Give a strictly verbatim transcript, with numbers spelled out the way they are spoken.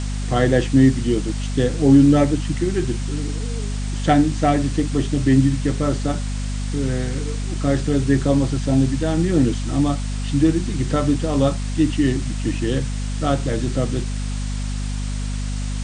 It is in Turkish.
paylaşmayı biliyorduk. İşte oyunlarda çünkü öyledir. Sen sadece tek başına bencillik yaparsan e, karşı taraf zevk almasa senle bir daha niye oynuyorsun? Ama şimdi öyle değil ki, tableti alan geçiyor bir köşeye, saatlerce tablet